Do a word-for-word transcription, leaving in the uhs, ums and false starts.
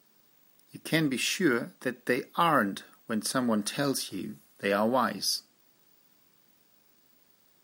You can be sure that they aren't when someone tells you they are wise.